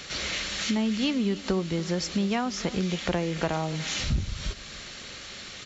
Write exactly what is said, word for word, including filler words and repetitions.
найди в ютубе засмеялся или проиграл